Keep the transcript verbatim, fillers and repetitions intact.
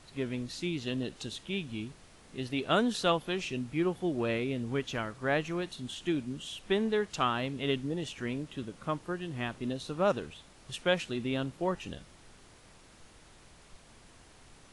Thanksgiving season at Tuskegee is the unselfish and beautiful way in which our graduates and students spend their time in administering to the comfort and happiness of others, especially the unfortunate.